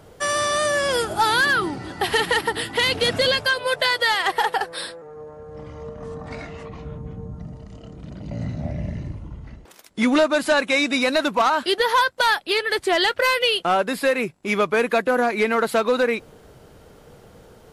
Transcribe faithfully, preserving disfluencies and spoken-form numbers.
சிலக்கா முட்டாத. இவ்வளவு பெருசா இருக்கே, இது என்னதுப்பா? இது ஹாப்பா, என்னோட செல்ல பிராணி. அது சரி, இவ பேரு கட்டோரா, என்னோட சகோதரி.